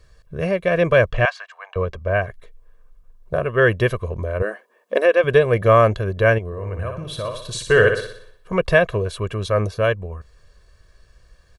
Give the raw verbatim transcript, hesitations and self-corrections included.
They had got in by a passage window at the back. Not a very difficult matter, and had evidently gone to the dining room and helped themselves to spirits from a tantalus which was on the sideboard.